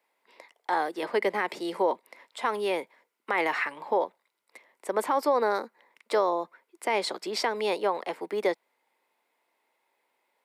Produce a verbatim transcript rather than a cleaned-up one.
呃，也会跟他批货，创业卖了行货。怎么操作呢？就在手机上面用 F B 的